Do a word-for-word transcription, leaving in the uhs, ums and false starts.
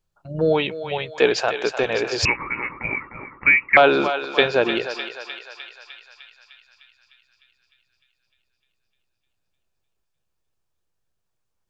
Muy, muy interesante tener ese sitio. ¿Cuál pensarías?